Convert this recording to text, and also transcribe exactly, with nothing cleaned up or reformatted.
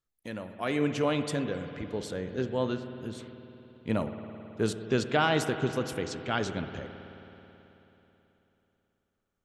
You know, are you enjoying Tinder? People say, there's, well, there's, there's, you know, there's, there's guys that, because let's face it, guys are going to pay.